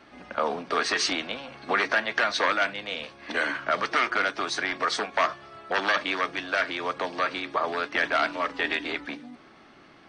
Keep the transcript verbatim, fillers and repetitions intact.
uh, untuk sesi ini. Boleh tanyakan soalan ini. Ya. Uh, betul ke Datuk Seri bersumpah wallahi wa billahi wa tallahi bahawa tiada Anwar, tiada D A P?